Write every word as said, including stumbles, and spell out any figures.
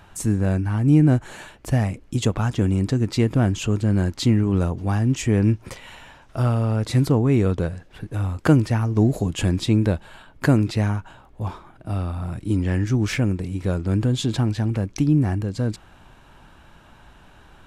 字的拿捏呢，在一九八九年这个阶段，说真的进入了完全呃前所未有的呃更加炉火纯青的，更加哇呃引人入胜的一个伦敦式唱腔的低难的这种。